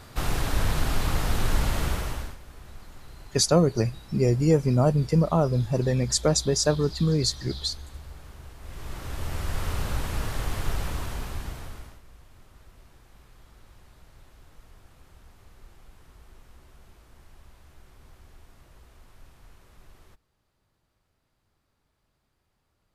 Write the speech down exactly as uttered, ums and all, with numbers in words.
Historically, the idea of uniting Timor Island had been expressed by several Timorese groups.